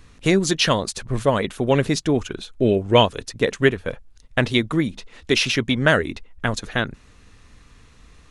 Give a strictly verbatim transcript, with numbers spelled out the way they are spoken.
Here was a chance to provide for one of his daughters, or rather to get rid of her, and he agreed that she should be married out of hand.